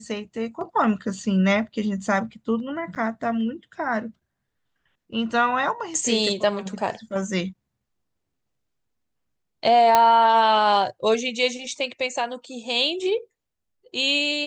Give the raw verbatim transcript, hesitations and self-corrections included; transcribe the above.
receita econômica, assim, né? Porque a gente sabe que tudo no mercado tá muito caro. Então, é uma receita Sim, tá muito econômica de caro. se fazer. É a... Hoje em dia a gente tem que pensar no que rende e